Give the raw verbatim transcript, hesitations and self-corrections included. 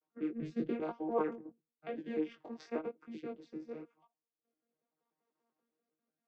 Le musée de l'art royal à Liège conserve plusieurs de ses œuvres.